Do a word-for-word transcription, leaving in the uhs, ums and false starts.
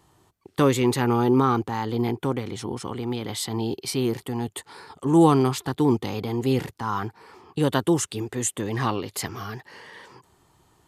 Toisin sanoen maanpäällinen todellisuus oli mielessäni siirtynyt luonnosta tunteiden virtaan, jota tuskin pystyin hallitsemaan.